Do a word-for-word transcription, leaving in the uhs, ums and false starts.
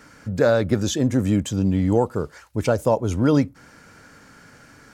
uh, give this interview to the New Yorker, which I thought was really